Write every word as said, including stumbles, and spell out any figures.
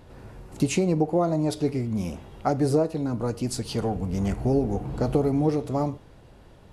В течение буквально нескольких дней обязательно обратиться к хирургу-гинекологу, который может вам